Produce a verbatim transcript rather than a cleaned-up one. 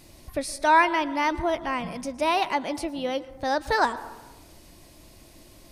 for Star ninety-nine point nine, and today I'm interviewing Philip Philip.